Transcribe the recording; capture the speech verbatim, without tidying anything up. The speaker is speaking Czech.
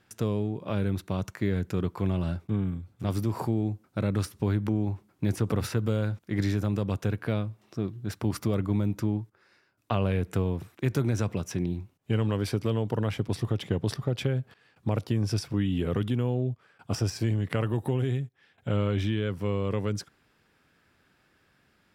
cestou a jedem zpátky a je to dokonalé. Hmm. Na vzduchu, radost pohybu, něco pro sebe, i když je tam ta baterka, to je spoustu argumentů, ale je to, je to k nezaplacení. Jenom na vysvětlenou pro naše posluchačky a posluchače, Martin se svojí rodinou a se svými cargokoly žije v Rovensku.